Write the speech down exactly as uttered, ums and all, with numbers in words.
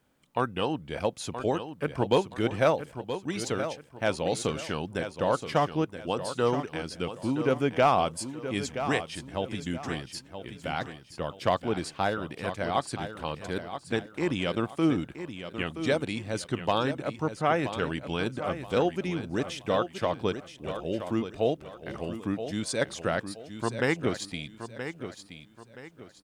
are known to help support and promote good health. Research has also shown that dark chocolate, once known as the food of the gods, is rich in healthy nutrients. In fact, dark chocolate is higher in antioxidant content than any other food. Youngevity has combined a proprietary blend of velvety rich dark chocolate with whole fruit pulp and whole fruit juice extracts from mangosteen.